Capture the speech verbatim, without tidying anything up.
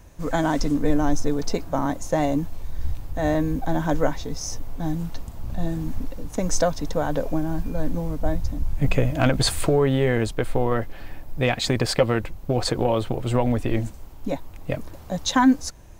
and I didn't realise they were tick bites then, um, and I had rashes, and um, things started to add up when I learnt more about it. Okay, and it was four years before they actually discovered what it was, what was wrong with you? Yeah. Yep. A chance